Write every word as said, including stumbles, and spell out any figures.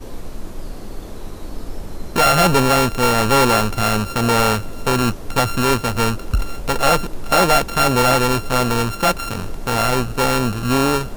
Yeah, I have been running for a very long time, somewhere thirty plus years I think, but all, all that time without any formal instruction. So I joined you